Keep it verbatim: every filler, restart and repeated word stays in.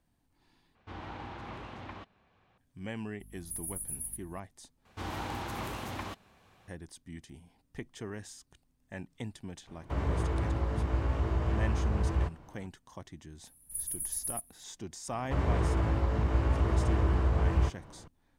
Memory is the weapon, he writes. Had its beauty, picturesque and intimate like most ghettos. Mansions and quaint cottages stood, sta stood side by side with rusty iron shacks